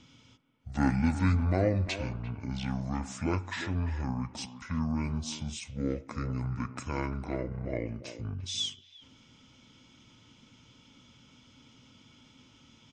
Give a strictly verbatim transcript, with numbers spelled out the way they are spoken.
The living mountain is a reflection her experiences walking in the Cairngorm Mountains.